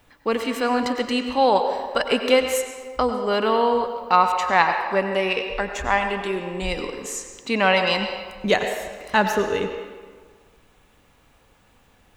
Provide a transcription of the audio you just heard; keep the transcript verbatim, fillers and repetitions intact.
What if you fell into the deep hole? But it gets a little off track when they are trying to do news. Do you know what I mean? Yes, absolutely.